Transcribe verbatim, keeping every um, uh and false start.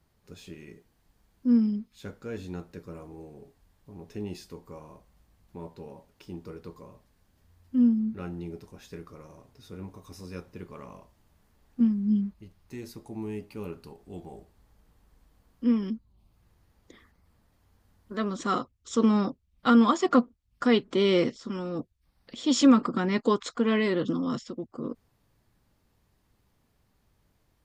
私うん。社会人になってからもあのテニスとか、まあ、あとは筋トレとかうん。ランニングとかしてるから、でそれも欠かさずやってるから、うん。一定そこも影響あると思うん。うん。でもさ、その、あの、汗かかいて、その、皮脂膜がね、こう作られるのはすごく